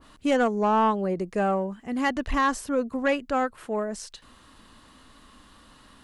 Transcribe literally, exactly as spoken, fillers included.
He had a long way to go and had to pass through a great dark forest.